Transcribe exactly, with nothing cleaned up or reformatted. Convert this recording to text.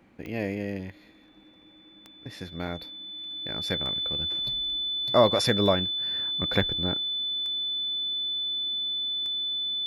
But yeah, yeah, yeah. This is mad. Yeah, I'm saving that recording. Oh, I've got to say the line. I'm clipping that.